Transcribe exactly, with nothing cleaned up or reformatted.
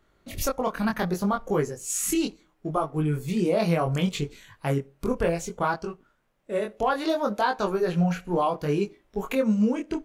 A gente precisa colocar na cabeça uma coisa. Se o bagulho vier realmente aí pro P S quatro, é, pode levantar talvez as mãos pro alto aí, porque muito